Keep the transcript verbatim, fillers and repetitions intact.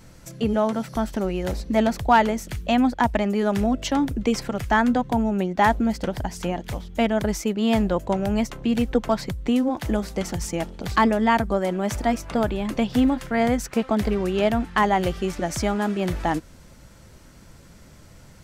y logros construidos, de los cuales hemos aprendido mucho, disfrutando con humildad nuestros aciertos, pero recibiendo con un espíritu positivo los desaciertos. A lo largo de nuestra historia, tejimos redes que contribuyeron a la legislación ambiental,